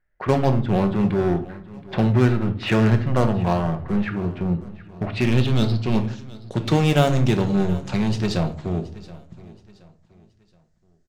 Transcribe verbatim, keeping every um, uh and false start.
그런 거는 좀 어느 정도 정부에서도 지원을 해준다던가 그런 식으로 좀 복지를 해주면서 좀 고통이라는 게 너무 당연시되지 않고